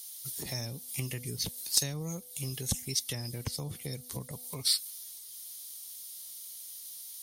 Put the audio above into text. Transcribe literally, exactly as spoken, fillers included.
have introduced several industry-standard software protocols.